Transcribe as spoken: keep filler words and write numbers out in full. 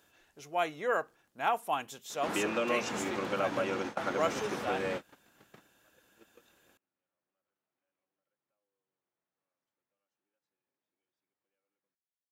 is why Europe now finds itself simultaneously dependent on Russia's